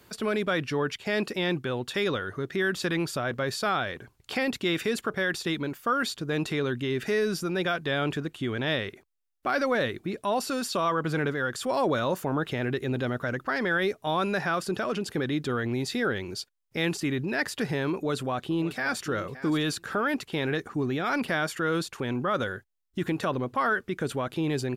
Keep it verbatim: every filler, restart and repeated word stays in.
Testimony by George Kent and Bill Taylor, who appeared sitting side by side. Kent gave his prepared statement first, then Taylor gave his, then they got down to the Q and A. By the way, we also saw Representative Eric Swalwell, former candidate in the Democratic primary, on the House Intelligence Committee during these hearings. And seated next to him was Joaquin Castro, who is current candidate Julian Castro's twin brother. You can tell them apart because Joaquin is in